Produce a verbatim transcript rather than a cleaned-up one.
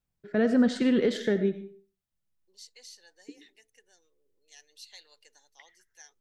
فلازم اشيل القشرة دي. مش قشرة، ده هي حاجات كده يعني مش حلوة كده، هتقعدي